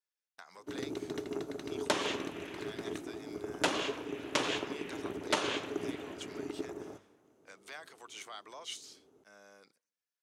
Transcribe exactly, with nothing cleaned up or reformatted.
Ja, wat bleek? Niet goed. Er zijn echt in uh, Amerika gaat het beter, in Nederland zo'n beetje. Uh, werken wordt te zwaar belast. Uh,